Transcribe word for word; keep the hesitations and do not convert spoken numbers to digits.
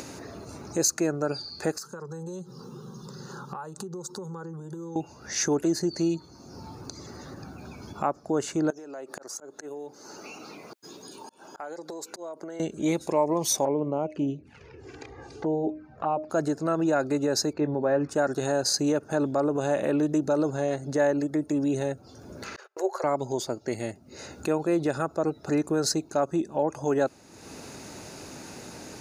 इसके अंदर फिक्स कर देंगे। आज की दोस्तों हमारी वीडियो छोटी सी थी, आपको अच्छी लगे लाइक कर सकते हो। अगर दोस्तों आपने ये प्रॉब्लम सॉल्व ना की तो आपका जितना भी आगे जैसे कि मोबाइल चार्ज है, सी एफ एल बल्ब है, एल ई डी बल्ब है या L E D T V है, वो ख़राब हो सकते हैं, क्योंकि जहाँ पर फ्रीक्वेंसी काफ़ी आउट हो जाती